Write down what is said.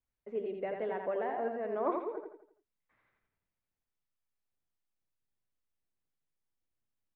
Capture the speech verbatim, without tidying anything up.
Así limpiarte la cola, o sea, no.